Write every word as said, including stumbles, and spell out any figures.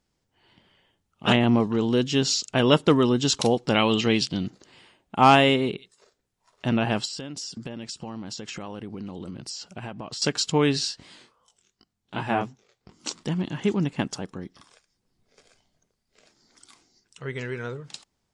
I am a religious, I left the religious cult that I was raised in. I, and I have since been exploring my sexuality with no limits. I have bought sex toys. I have, damn it, I hate when I can't type right. Are you going to read another one?